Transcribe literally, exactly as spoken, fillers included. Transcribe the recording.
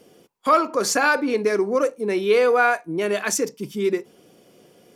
holko saabi nder wuro ina yeewa nyande aset kikiiɗe